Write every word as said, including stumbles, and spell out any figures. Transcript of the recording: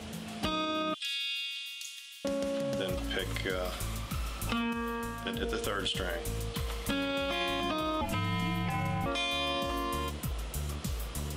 Then pick, uh, then hit the third string.